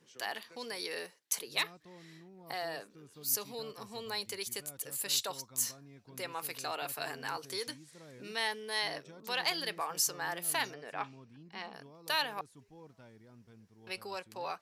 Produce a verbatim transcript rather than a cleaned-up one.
dotter, hon är ju tre, eh, så hon, hon har inte riktigt förstått det man förklarar för henne alltid. Men eh, våra äldre barn som är fem nu då, eh, där har vi går på